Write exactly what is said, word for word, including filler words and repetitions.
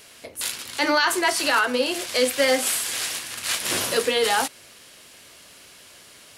And the last thing that she got me is this. Open it up.